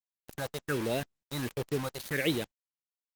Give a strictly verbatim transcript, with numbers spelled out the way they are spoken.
الدولة من الحكومات الشرعية.